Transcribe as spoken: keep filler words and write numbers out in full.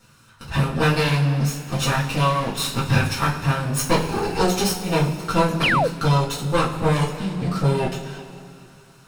pair of leggings, a jacket, a pair of track pants, but it was just, you know, clothing that you could go to work with, you could